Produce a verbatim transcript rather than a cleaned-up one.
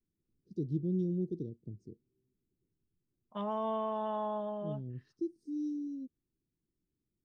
ちょっと疑問に思うことがあったんですよ。ああ。あの、一つ